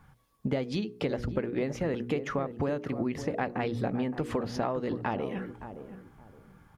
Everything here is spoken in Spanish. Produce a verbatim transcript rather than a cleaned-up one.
De allí que la supervivencia del quechua pueda atribuirse al aislamiento forzado del área.